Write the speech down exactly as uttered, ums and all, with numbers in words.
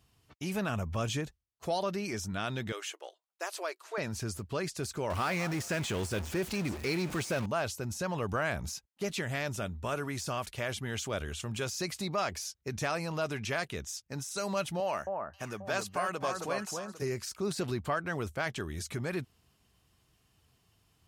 Even on a budget, quality is non-negotiable. That's why Quince is the place to score high-end essentials at fifty to eighty percent less than similar brands. Get your hands on buttery soft cashmere sweaters from just sixty bucks, Italian leather jackets, and so much more. more. And the oh, best, the best part about Quince, Quince, they exclusively partner with factories committed